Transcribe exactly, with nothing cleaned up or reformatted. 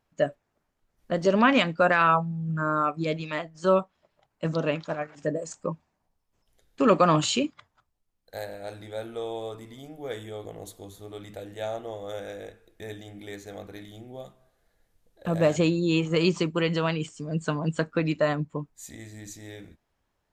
La Germania è ancora una via di mezzo e vorrei imparare il tedesco. Tu lo conosci? Eh, a livello di lingue io conosco solo l'italiano e, e l'inglese madrelingua. Vabbè, Eh, sei, sei, sei pure giovanissimo, insomma, un sacco di tempo. sì, sì, sì,